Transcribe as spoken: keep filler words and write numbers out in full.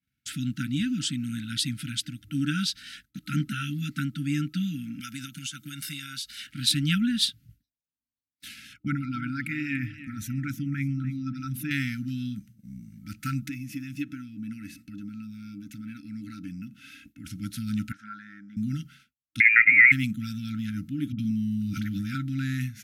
fontaniego, sino en las infraestructuras, con tanta agua, tanto viento, ¿ha habido consecuencias reseñables? Bueno, la verdad que, para hacer un resumen de balance, hubo bastantes incidencias, pero menores, por llamarlo de, de esta manera, o no graves, ¿no? Por supuesto, daños personales ninguno, vinculado al viario público, como derribo de árboles,